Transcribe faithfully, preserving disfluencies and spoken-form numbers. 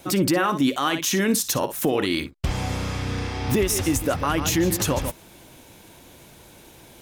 counting down the iTunes Top forty. This is the iTunes Top